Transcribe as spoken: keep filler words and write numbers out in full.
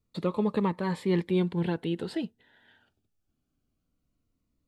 Nosotros como que matar así el tiempo un ratito, sí.